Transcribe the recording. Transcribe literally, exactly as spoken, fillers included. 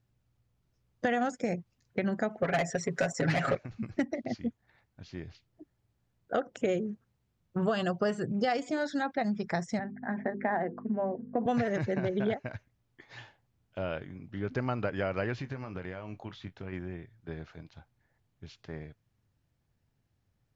Esperemos que, que nunca ocurra esa situación mejor. Sí, así es. Ok. Bueno, pues ya hicimos una planificación acerca de cómo, cómo me defendería. Uh, yo te mandaría, la verdad yo sí te mandaría un cursito ahí de, de defensa. Este,